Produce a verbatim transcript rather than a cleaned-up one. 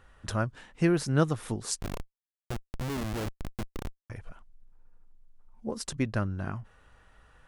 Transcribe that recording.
Time. Here is another full stop. Paper. What's to be done now?